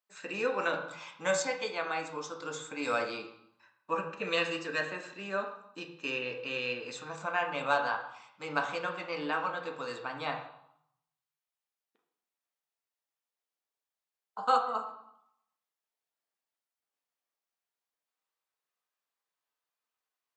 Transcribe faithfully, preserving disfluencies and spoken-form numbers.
Frío, bueno, no sé a qué llamáis vosotros frío allí, porque me has dicho que hace frío y que eh, es una zona nevada. Me imagino que en el lago no te puedes bañar.